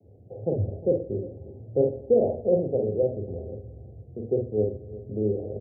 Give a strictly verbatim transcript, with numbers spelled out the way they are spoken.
fifty, but still, everybody recognized that this would be